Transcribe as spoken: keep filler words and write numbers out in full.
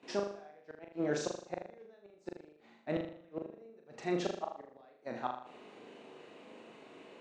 emotional baggage or making your soul heavier than it needs to be, and you're limiting the potential of your light and how